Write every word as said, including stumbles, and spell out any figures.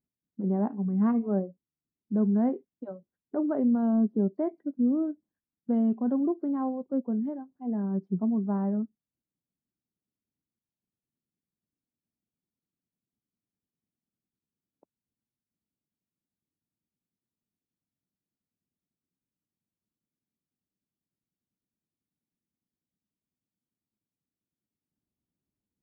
Mà nhà bạn có mười hai người, đông đấy, kiểu, đông vậy mà, kiểu, Tết các thứ về có đông đúc với nhau quây quần hết không? Hay là chỉ có một vài thôi?